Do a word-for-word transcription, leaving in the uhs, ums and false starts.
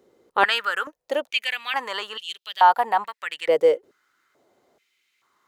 அனைவரும் திருப்திகரமான நிலையில் இருப்பதாக நம்பப்படுகிறது.